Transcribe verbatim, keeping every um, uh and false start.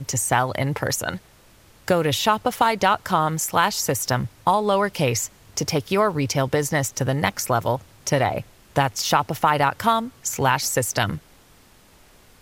to sell in person. Go to shopify.com slash system, all lowercase, to take your retail business to the next level today. That's shopify.com slash system.